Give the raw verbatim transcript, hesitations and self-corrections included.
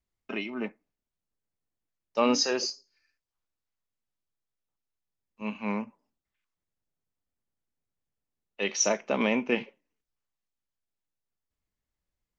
Terrible. Entonces, ujú, exactamente.